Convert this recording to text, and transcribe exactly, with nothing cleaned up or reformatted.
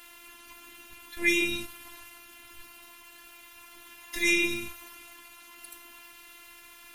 three, three,